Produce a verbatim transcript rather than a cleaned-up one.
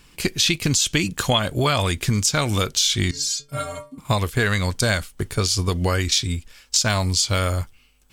she can speak quite well. You can tell that she's uh, hard of hearing or deaf because of the way she sounds her